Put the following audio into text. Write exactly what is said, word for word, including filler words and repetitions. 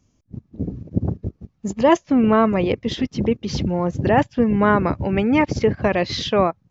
Здравствуй, мама, я пишу тебе письмо. Здравствуй, мама, у меня все хорошо.